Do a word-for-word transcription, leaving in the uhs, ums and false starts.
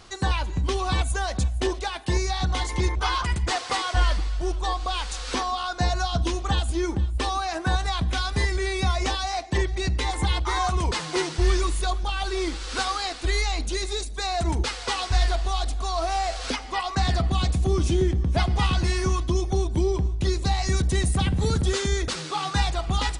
No rasante, porque aqui é nós que tá preparado o combate com a melhor do Brasil. Com Hernani, a Camilinha e a equipe Pesadelo. O Gu e o seu Palinho, não entre em desespero. Comédia pode correr, comédia pode fugir. É o Palinho do Gugu que veio te sacudir. Comédia pode